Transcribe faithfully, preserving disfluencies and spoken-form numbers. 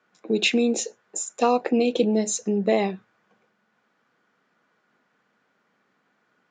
which means stark nakedness and bare.